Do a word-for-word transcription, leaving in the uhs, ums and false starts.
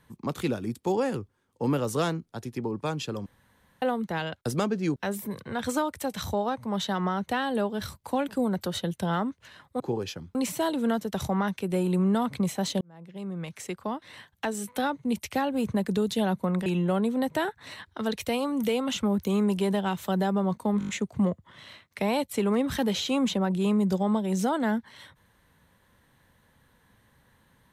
מתחילה להתפורר. עומר עזרן, את איתי באולפן, שלום. שלום טל. אז מה בדיוק? אז נחזור קצת אחורה, כמו שאמרת, לאורך כל כהונתו של טראמפ. הוא קורא שם. הוא ניסה לבנות את החומה כדי למנוע כניסה של מהגרים ממקסיקו, אז טראמפ נתקל בהתנגדות של הקונגרס, היא לא נבנתה, אבל קטעים די משמעותיים מגדר ההפרדה במקום שוקמו. כעת, צילומים חדשים שמגיעים מדרום אריזונה,